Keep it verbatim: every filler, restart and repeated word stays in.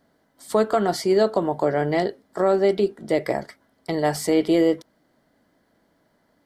Fue conocido como Coronel Roderick Decker en la serie de televisión.